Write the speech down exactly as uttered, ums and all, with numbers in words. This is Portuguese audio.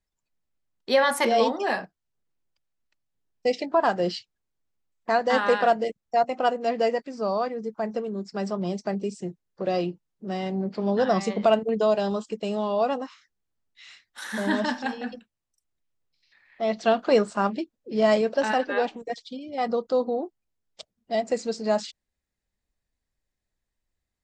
E é uma E série aí tem longa? seis temporadas. Cada Ah, temporada, cada temporada tem uns dez episódios, de quarenta minutos, mais ou menos, quarenta e cinco por aí. Não é muito longa, não. Se é. comparado com os doramas que tem uma hora, né? Então, acho que é tranquilo, sabe? E aí, outra série que eu gosto muito de assistir é Doutor Who, né? Não sei se você já assistiu.